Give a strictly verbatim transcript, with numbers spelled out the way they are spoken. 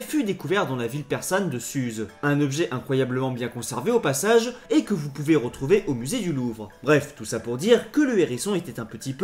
fut découvert dans la ville persane de Suse. Un objet incroyablement bien conservé au passage, et que vous pouvez retrouver au musée du Louvre. Bref, tout ça pour dire que le hérisson était un petit peu